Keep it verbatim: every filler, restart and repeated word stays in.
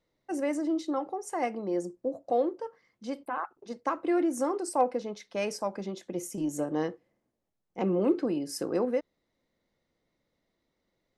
Às vezes a gente não consegue mesmo, por conta de estar de tá priorizando só o que a gente quer e só o que a gente precisa, né? É muito isso. Eu vejo